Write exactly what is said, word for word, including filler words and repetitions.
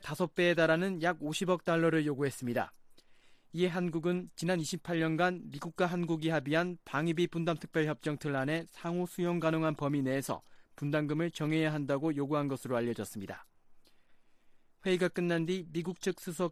다섯 배에 달하는 약 오십억 달러를 요구했습니다. 이에 한국은 지난 이십팔 년간 미국과 한국이 합의한 방위비 분담 특별협정 틀 안에 상호 수용 가능한 범위 내에서 분담금을 정해야 한다고 요구한 것으로 알려졌습니다. 회의가 끝난 뒤 미국 측 수석